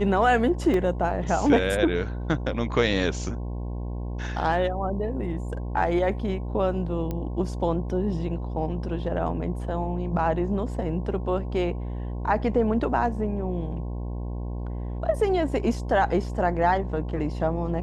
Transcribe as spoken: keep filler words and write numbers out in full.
E não é mentira, tá? É realmente. Sério? Não conheço. Ai, é uma delícia. Aí aqui, quando os pontos de encontro geralmente são em bares no centro, porque aqui tem muito barzinho, barzinho assim, extra, extra graiva, que eles chamam, né?